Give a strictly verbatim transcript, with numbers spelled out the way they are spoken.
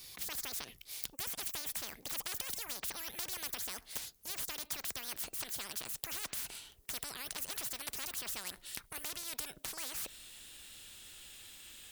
frustration. This is phase two, because after a few weeks, or maybe a month or so, you've started to experience some challenges. Perhaps people aren't as interested in the products you're selling, or maybe you didn't place